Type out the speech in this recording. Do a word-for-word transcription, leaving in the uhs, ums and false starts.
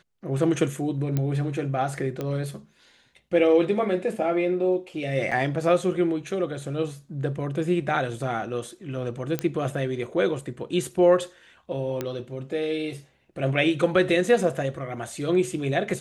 Me gusta mucho el fútbol, me gusta mucho el básquet y todo eso. Pero últimamente estaba viendo que eh, ha empezado a surgir mucho lo que son los deportes digitales, o sea, los, los deportes tipo hasta de videojuegos, tipo esports, o los deportes, por ejemplo, hay competencias hasta de programación y similar que